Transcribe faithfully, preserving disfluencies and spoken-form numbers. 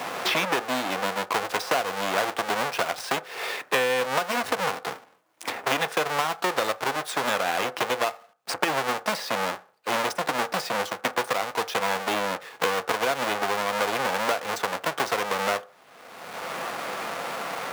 decide di non confessare, di autodenunciarsi, eh, ma viene fermato. Viene fermato dalla produzione Rai, che aveva speso moltissimo e investito moltissimo su Pippo Franco, c'erano dei eh, programmi che dovevano andare in onda e insomma tutto sarebbe andato